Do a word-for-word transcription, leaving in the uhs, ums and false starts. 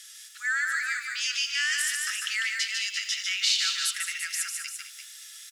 Wherever you're reading us, I guarantee you that today's show is going to have something